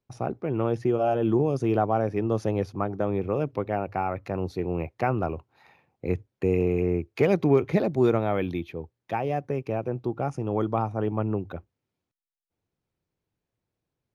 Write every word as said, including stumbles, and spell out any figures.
pasar, pero él no se iba a dar el lujo de seguir apareciéndose en SmackDown y Raw después cada, cada vez que anuncien un escándalo. Este, ¿qué le tuvo, qué le pudieron haber dicho? Cállate, quédate en tu casa y no vuelvas a salir más nunca.